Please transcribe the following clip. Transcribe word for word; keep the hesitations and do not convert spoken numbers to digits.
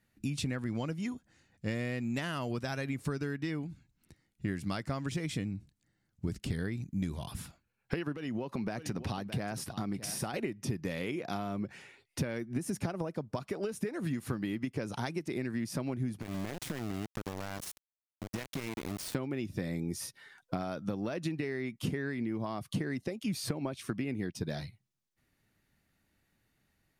each and every one of you. And now, without any further ado, here's my conversation with Carey Nieuwhof. Hey, everybody. Welcome back, to, the welcome back to the podcast. I'm excited today. Um, to This is kind of like a bucket list interview for me because I get to interview someone who's been mentoring me for the last decade in so many things. Uh, the legendary Carey Nieuwhof. Carey, thank you so much for being here today.